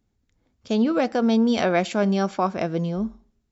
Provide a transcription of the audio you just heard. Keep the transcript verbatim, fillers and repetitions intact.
can you recommend me a restaurant near Fourth Avenue